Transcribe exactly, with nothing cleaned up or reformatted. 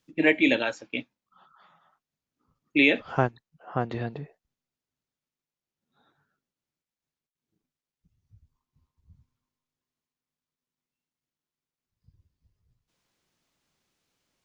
Security लगा सके। Clear? हाँ हाँ जी हाँ जी।